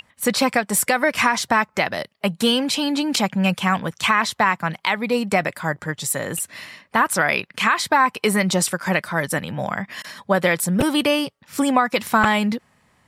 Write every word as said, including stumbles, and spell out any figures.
So check out Discover Cashback Debit, a game-changing checking account with cash back on everyday debit card purchases. That's right, cashback isn't just for credit cards anymore. Whether it's a movie date, flea market find,